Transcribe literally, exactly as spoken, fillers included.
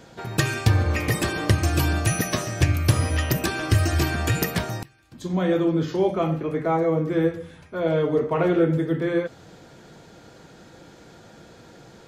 சும்மா ஏதோ வந்து ஷோ காமிக்கிறதுக்காக வந்து ஒரு படகுல இருந்துகிட்டு